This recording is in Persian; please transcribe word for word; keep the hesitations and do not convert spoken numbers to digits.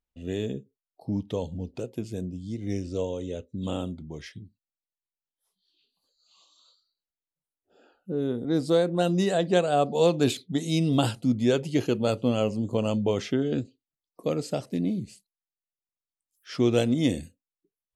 کوتاه مدت زندگی رضایتمند باشیم. رضایتمندی اگر ابعادش به این محدودیتی که خدمتتون عرض میکنم باشه، کار سختی نیست، شدنیه.